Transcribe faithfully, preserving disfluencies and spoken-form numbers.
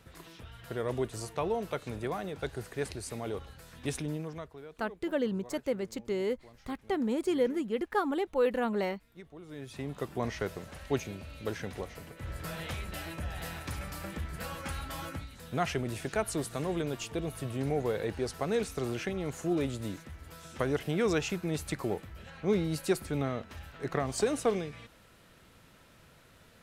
При работе за столом, так на диване, так и в кресле самолета. Если не нужна клавиатура... தட்டுகளில் மிச்சத்தை வச்சிட்டு தட்டை மேஜையில இருந்து எடுக்காமலே போயிடுறாங்களே. И пользуюсь им как планшетом, очень большим планшетом. В нашей модификации установлена четырнадцатидюймовая ай пи эс-панель с разрешением Full эйч ди. Поверх нее защитное стекло. Ну и, естественно, экран сенсорный.